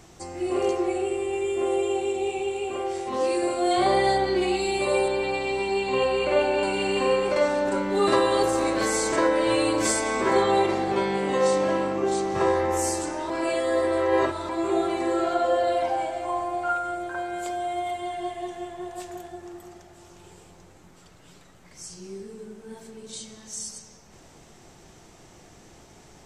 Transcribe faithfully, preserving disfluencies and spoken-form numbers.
You love me just